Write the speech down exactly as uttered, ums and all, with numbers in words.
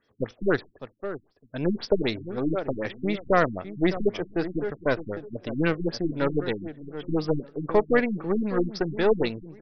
But first, but first, a new study released by Ashish Sharma, research assistant professor at the University of Notre Dame, shows that incorporating green roofs in buildings